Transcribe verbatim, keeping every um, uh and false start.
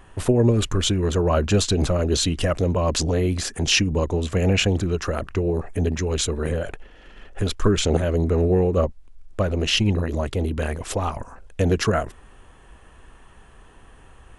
Foremost pursuers arrived just in time to see Captain Bob's legs and shoe buckles vanishing through the trap door in the joist overhead, his person having been whirled up by the machinery like any bag of flour, and the trap